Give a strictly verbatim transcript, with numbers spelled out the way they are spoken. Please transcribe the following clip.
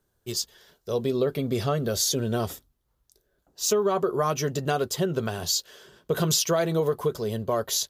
They'll be lurking behind us soon enough. Sir Robert Roger did not attend the mass, but comes striding over quickly and barks,